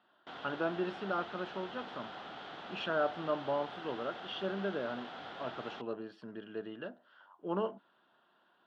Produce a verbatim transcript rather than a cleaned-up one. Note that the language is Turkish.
Hani ben birisiyle arkadaş olacaksam iş hayatından bağımsız olarak iş yerinde de hani arkadaş olabilirsin birileriyle. Onu